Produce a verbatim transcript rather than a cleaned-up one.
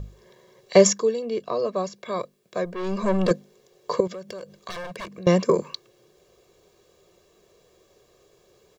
As schooling did all of us proud by bringing home the coveted Olympic medal.